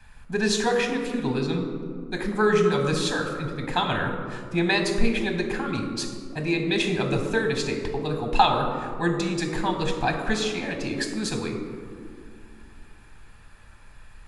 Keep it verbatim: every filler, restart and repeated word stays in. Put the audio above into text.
The destruction of feudalism, the conversion of the serf into the commoner, the emancipation of the communes, and the admission of the Third Estate to political power were deeds accomplished by Christianity exclusively.